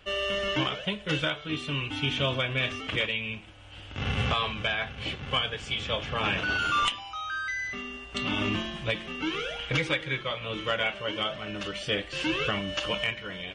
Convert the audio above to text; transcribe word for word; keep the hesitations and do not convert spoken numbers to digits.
I think there's actually some seashells I missed getting um, back by the seashell shrine. Um, like, I guess I could have gotten those right after I got my number six from entering it.